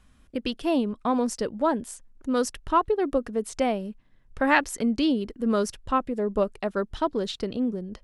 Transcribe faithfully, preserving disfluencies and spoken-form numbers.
It became, almost at once, the most popular book of its day, perhaps indeed the most popular book ever published in England.